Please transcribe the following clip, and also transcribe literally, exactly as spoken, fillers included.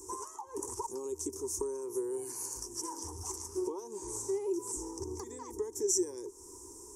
I want to keep her forever. What? Thanks. You didn't eat breakfast yet.